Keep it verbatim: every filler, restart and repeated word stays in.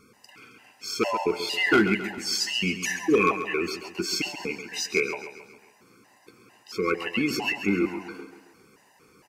So here you can see two octaves of the C major scale. So I can easily do